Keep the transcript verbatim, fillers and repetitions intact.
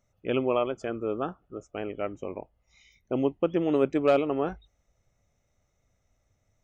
எலும்புகளால் சேர்ந்தது தான் இந்த ஸ்பைனல் கார்டுன்னு சொல்கிறோம். இந்த முப்பத்தி மூணு வெர்டிபிராவில் நம்ம